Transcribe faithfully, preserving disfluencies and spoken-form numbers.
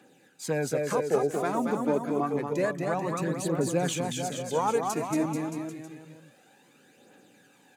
says a couple found the book among a dead relative's possessions, brought it to him,